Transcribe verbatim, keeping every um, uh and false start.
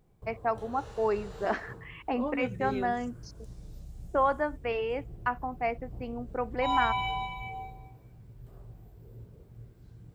Acontece alguma coisa. É Oh, meu Deus. impressionante. Toda vez acontece, assim, um problema